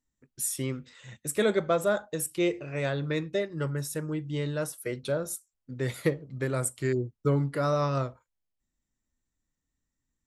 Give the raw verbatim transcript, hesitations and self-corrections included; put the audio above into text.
Sí, es que lo que pasa es que realmente no me sé muy bien las fechas de, de las que son cada,